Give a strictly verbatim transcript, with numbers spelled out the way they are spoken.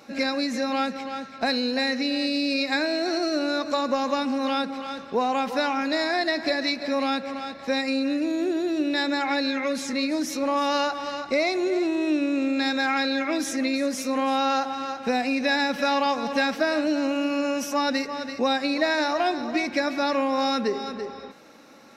وزرك الذي أنقض ظهرك ورفعنا لك ذكرك فإن مع العسر يسرا إن مع العسر يسرا فإذا فرغت فانصب وإلى ربك فارغب.